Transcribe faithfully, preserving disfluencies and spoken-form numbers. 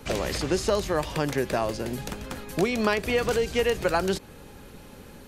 Anyway, so this sells for a hundred thousand. We might be able to get it, but I'm just